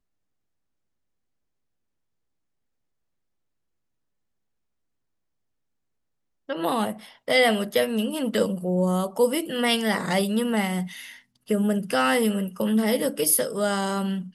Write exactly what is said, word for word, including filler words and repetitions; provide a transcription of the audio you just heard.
Đúng rồi, đây là một trong những hiện tượng của Covid mang lại, nhưng mà kiểu mình coi thì mình cũng thấy được cái sự